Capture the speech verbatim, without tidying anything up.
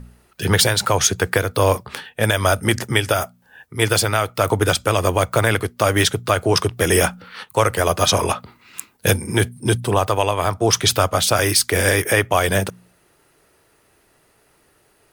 esimerkiksi ensi kausi sitten kertoo enemmän, että mit, miltä, miltä se näyttää, kun pitäisi pelata vaikka neljäkymmentä tai viisikymmentä tai kuusikymmentä peliä korkealla tasolla. Et nyt, nyt tullaan tavallaan vähän puskista ja päässään iskee, ei, ei paineita.